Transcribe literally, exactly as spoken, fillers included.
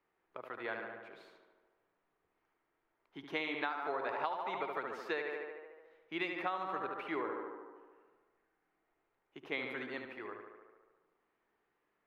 but for the unrighteous. He came not for the healthy, but for the sick. He didn't come for the pure. He came for the impure.